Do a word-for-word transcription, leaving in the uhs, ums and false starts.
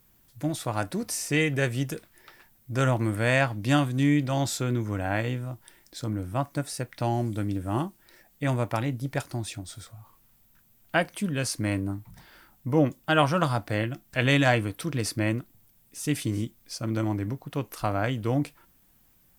Bonsoir à toutes, c'est David de l'Orme Vert. Bienvenue dans ce nouveau live. Nous sommes le vingt-neuf septembre deux mille vingt et on va parler d'hypertension ce soir. Actu de la semaine. Bon, alors je le rappelle, les lives toutes les semaines, c'est fini. Ça me demandait beaucoup trop de travail, donc